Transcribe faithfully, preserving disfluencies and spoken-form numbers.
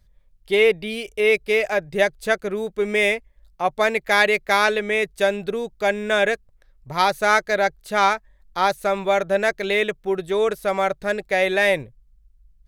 के D A के अध्यक्षक रूपमे अपन कार्यकालमे चन्द्रू कन्नड़ भाषाक रक्षा आ सम्वर्धनक लेल पुरजोर समर्थन कयलनि।